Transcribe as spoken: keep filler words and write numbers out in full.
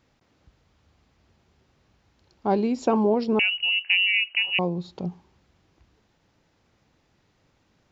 алиса можно пожалуйста